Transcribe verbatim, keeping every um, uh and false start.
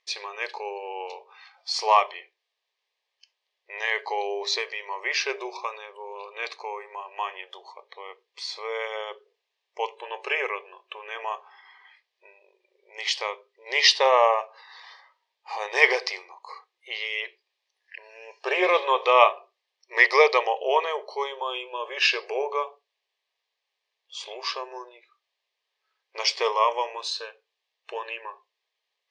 neko slabi. Neko u sebi ima više duha, nego netko ima manje duha. To je sve potpuno prirodno. Tu nema ništa, ništa negativnog. I prirodno da mi gledamo one u kojima ima više Boga, slušamo njih, naštelavamo se po njima.